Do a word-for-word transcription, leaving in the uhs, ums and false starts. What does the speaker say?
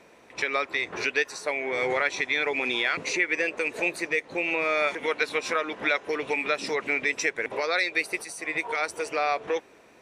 celelalte județe sau orașe din România și evident în funcție de cum se vor desfășura lucrurile acolo vom da și ordinul de începere. Valoarea investiției se ridică astăzi la